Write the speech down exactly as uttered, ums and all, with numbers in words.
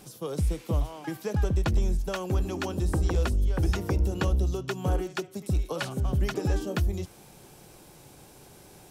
For a second, reflect on the things done when they want to see us. Believe it or not, a lot of married they pity us. Regulation finish.